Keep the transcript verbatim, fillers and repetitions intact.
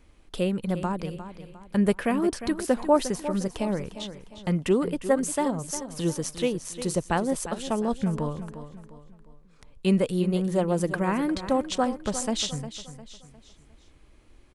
came in a body, and the crowd took the horses from the carriage and drew it themselves through the streets to the palace of Charlottenburg. In the evening there was a grand torchlight procession.